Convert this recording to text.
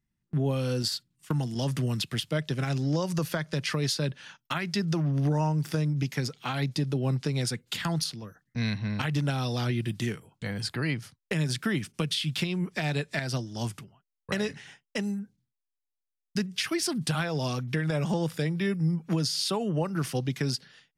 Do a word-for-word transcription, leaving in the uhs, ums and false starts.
was from a loved one's perspective. And I love the fact that Troy said, I did the wrong thing because I did the one thing as a counselor mm-hmm. I did not allow you to do. And it's grief. And it's grief. But she came at it as a loved one. Right. And it and the choice of dialogue during that whole thing, dude, was so wonderful because